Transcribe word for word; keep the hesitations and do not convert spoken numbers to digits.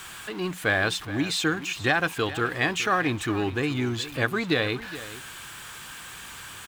lightning-fast research, data filter, and charting tool they use every day